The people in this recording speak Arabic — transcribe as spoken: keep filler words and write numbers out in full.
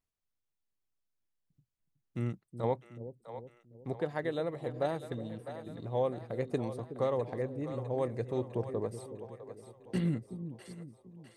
مم. هو ممكن الحاجة اللي أنا بحبها في ال- في اللي هو الحاجات المسكرة والحاجات دي اللي هو الجاتو والتورتة بس.